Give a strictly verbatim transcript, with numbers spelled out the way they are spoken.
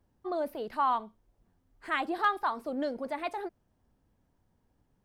มือสีทองหายที่ห้องสองศูนย์หนึ่งคุณจะให้เจ้า